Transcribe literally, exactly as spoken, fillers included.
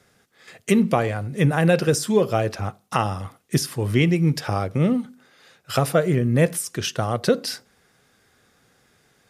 In Bayern, in einer Dressurreiter A, ist vor wenigen Tagen Raphael Netz gestartet.